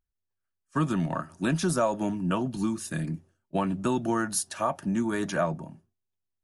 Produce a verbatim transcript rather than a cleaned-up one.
Furthermore, Lynch's album No Blue Thing won Billboard's Top New Age Album.